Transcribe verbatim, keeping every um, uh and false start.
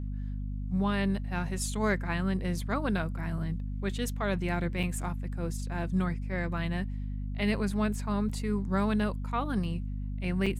One uh, historic island is Roanoke Island, which is part of the Outer Banks off the coast of North Carolina, and it was once home to Roanoke Colony, a late